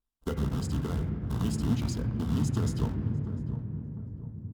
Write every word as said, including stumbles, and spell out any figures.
Готовы вместе играем, вместе учимся, вместе растем.